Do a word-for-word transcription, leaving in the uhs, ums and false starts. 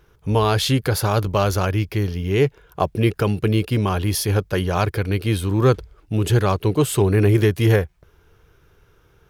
معاشی کساد بازاری کے لیے اپنی کمپنی کی مالی صحت تیار کرنے کی ضرورت مجھے راتوں کو سونے نہیں دیتی ہے۔